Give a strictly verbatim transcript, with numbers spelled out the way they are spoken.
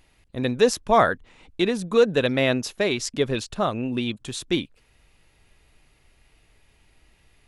And in this part, it is good that a man's face give his tongue leave to speak.